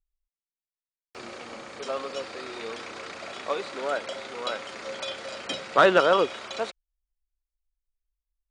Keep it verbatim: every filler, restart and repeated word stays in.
Oh, it's no way. It's no way. Right, look, look.